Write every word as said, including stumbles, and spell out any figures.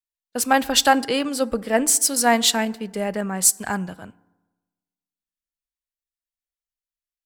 dass mein Verstand ebenso begrenzt zu sein scheint wie der der meisten anderen.